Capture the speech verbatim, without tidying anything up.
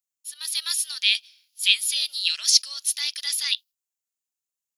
済ませますので、先生によろしくお伝えください。